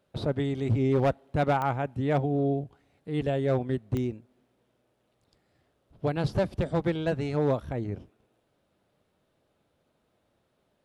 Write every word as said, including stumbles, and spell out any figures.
سبيله واتبع هديه إلى يوم الدين. ونستفتح بالذي هو خير.